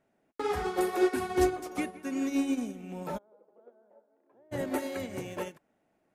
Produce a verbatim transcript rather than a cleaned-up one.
कितनी